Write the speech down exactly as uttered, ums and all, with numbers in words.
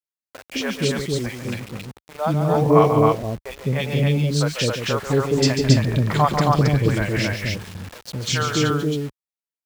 ships within, not go up in any such carefully intended, contemplated fashion. Sure,